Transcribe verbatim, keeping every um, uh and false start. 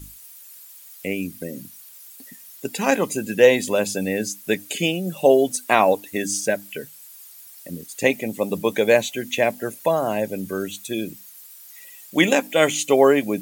Amen. The title to today's lesson is The King Holds Out His Scepter, and it's taken from the book of Esther, chapter five and verse two. We left our story with